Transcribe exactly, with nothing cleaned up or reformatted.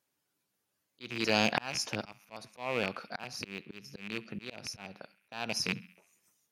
It is an ester of phosphoric acid with the nucleoside tyrosine.